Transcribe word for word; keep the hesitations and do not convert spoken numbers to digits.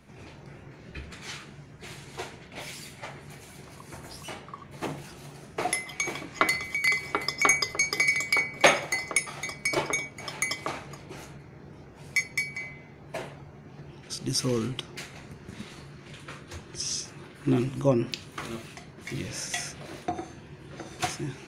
It's dissolved. It's none gone. Yes. See?